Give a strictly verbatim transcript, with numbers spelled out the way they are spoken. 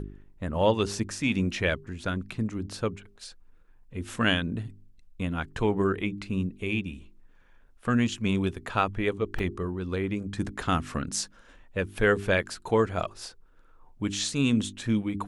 and all the succeeding chapters on kindred subjects. A friend, in October eighteen eighty, furnished me with a copy of a paper relating to the conference at Fairfax Courthouse, which seems to require